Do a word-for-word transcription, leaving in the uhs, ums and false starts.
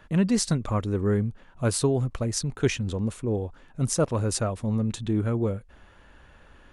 In a distant part of the room, I saw her place some cushions on the floor and settle herself on them to do her work.